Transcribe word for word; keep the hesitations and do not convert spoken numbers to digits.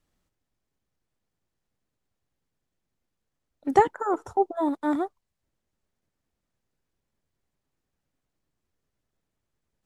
D'accord, trop bien. Uhum.